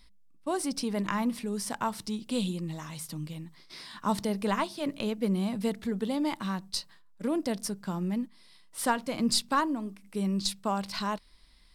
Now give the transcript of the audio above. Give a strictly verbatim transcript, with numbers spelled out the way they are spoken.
positiven Einfluss auf die Gehirnleistungen. Auf der gleichen Ebene, wer Probleme hat, runterzukommen, sollte Entspannungssport hat.